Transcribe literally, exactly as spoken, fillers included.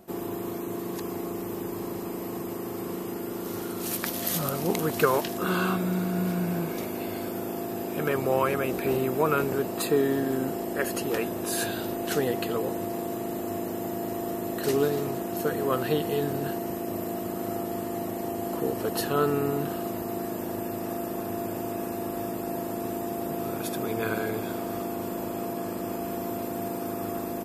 Right, what have we got? Um, M M Y, M A P, one hundred two F T eight, twenty-eight kilowatt. Cooling, thirty-one heating, quarter per ton. What else do we know?